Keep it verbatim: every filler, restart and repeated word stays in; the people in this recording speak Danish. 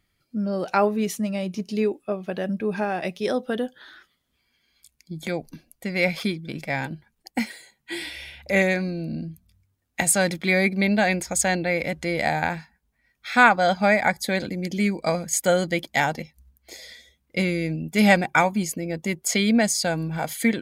med afvisninger i dit liv, og hvordan du har ageret på det? Jo, det vil jeg helt vildt gerne. øhm, altså, det bliver jo ikke mindre interessant af, at det er, har været højaktuelt i mit liv, og stadigvæk er det. Øhm, det her med afvisninger, det er et tema, som har fyldt